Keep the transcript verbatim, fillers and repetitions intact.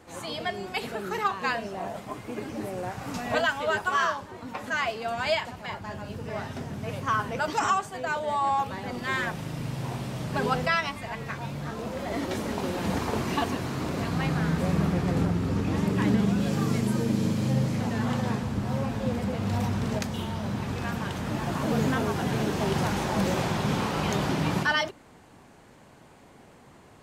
สีมันไม่ค่อยเท่ากันวันหลังว่าต้องเอาไข่ย้อยอ่ะแปะตรงนี้ด้วยแล้วก็เอาสตาร์วอร์มเป็นหน้าเหมือนวอดก้าไงใส่ตะกั่วยังไม่มาอะไร